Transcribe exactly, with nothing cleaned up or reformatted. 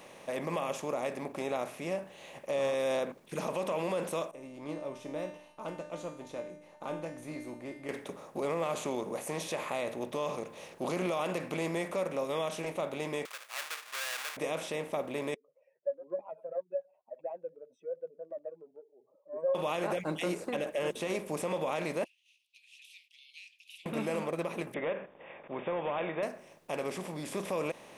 امام عاشور عادي ممكن يلعب فيها. آه، في الهافات عموما سواء يمين او شمال، عندك اشرف بن شرقي، عندك زيزو جي- جبته، وامام عاشور وحسين الشحات وطاهر، وغير لو عندك بلاي ميكر، لو امام عاشور ينفع بلاي ميكر، دي قفشه ينفع بلاي ميكر. طب وغير حتى ده هتلاقي عندك جراديشيار ده بيطلع نار من بقه. وسام ابو علي ده لا من انت س... حقيقي، انا انا شايف وسام ابو علي ده، بالله انا المره دي بحلف بجد، وسام ابو علي ده انا بشوفه بيشوط فاولات